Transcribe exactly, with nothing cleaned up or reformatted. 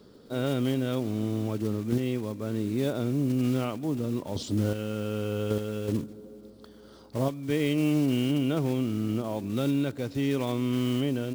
آمنا واجنبني وبني أن نعبد الأصنام رب إنهن أضللن كثيرا من